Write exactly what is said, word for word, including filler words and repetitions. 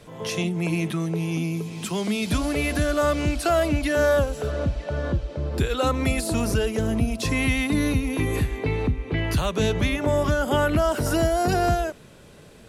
چی میدونی؟ تو میدونی دلم تنگه، دلم میسوزه یعنی چی؟ تب بی موقع هر لحظه